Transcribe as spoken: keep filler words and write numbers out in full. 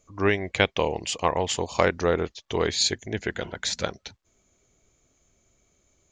ring ketones are also hydrated to a significant extent.